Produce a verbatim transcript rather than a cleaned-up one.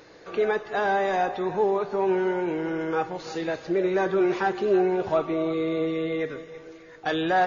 حكمت آياته ثم فصلت من لدن حكيم خبير.